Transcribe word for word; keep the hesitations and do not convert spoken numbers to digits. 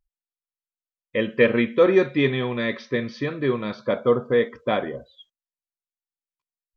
El territorio tiene una extensión de unas catorce hectáreas.